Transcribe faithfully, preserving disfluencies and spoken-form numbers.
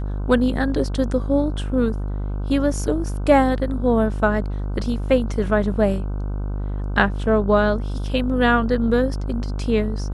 When he understood the whole truth, he was so scared and horrified that he fainted right away. After a while he came around and burst into tears.